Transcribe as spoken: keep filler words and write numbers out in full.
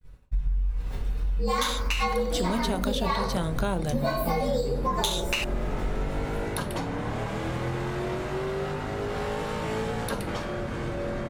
Kimwe kyakasatu kyankaaga